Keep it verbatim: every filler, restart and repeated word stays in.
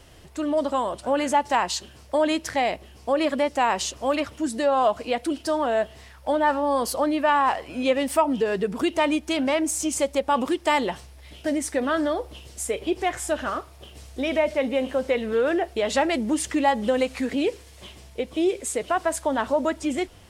Tout le monde rentre, on les attache, on les traite, on les redétache, on les repousse dehors. Il y a tout le temps, euh, on avance, on y va. Il y avait une forme de, de brutalité, même si ce n'était pas brutal. Tandis que maintenant, c'est hyper serein. Les bêtes, elles viennent quand elles veulent. Il n'y a jamais de bousculade dans l'écurie. Et puis, ce n'est pas parce qu'on a robotisé